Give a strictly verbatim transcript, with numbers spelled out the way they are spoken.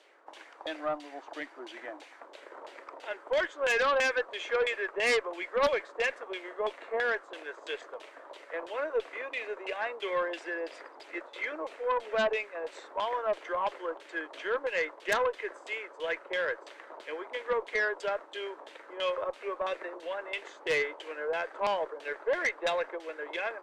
and run little sprinklers again. Unfortunately, I don't have it to show you today, but we grow extensively. We grow carrots in this system. And one of the beauties of the Eindor is that it's, it's uniform wetting and it's small enough droplet to germinate delicate seeds like carrots. And we can grow carrots up to, you know, up to about the one inch stage when they're that tall. And they're very delicate when they're young.